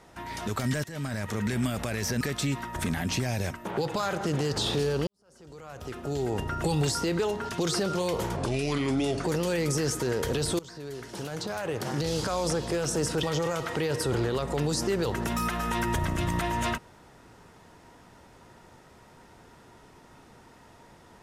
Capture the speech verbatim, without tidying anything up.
Deocamdată, marea problemă pare să încăci financiară. O parte, deci, nu s-a asigurat cu combustibil, pur și simplu, nu există resurse financiare, din cauza că s-au majorat prețurile la combustibil.